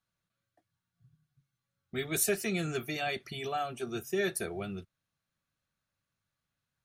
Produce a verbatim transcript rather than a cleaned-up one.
We were sitting in the V I P lounge of the theatre when the